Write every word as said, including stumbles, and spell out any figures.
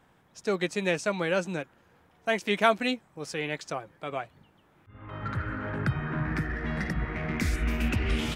Still gets in there somewhere, doesn't it? Thanks for your company. We'll see you next time. Bye-bye.